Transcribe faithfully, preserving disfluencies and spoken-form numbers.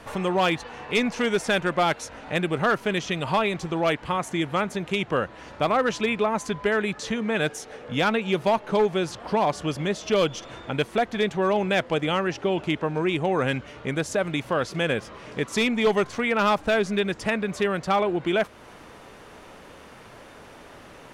from the right in through the centre backs, ended with her finishing high into the right past the advancing keeper. That Irish lead lasted barely two minutes. Jana Javokova's cross was misjudged and deflected into her own net by the Irish goalkeeper Marie Horahan in the seventy-first minute. It seemed the over three and a half thousand in attendance here in Tallaght would be left